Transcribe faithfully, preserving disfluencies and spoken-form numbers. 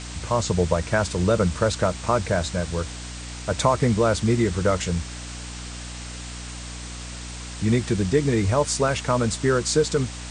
Possible by Cast eleven Prescott Podcast Network, a Talking Glass media production. Unique to the Dignity Health slash Common Spirit system,